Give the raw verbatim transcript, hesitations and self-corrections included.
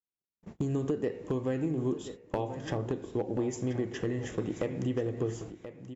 He noted that providing routes of sheltered walkways may be a challenge for the app developers.